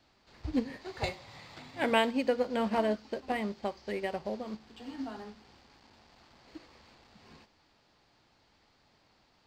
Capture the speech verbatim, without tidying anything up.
Okay. Never mind, he doesn't know how to sit by himself, so you gotta hold him. Put your hands on him.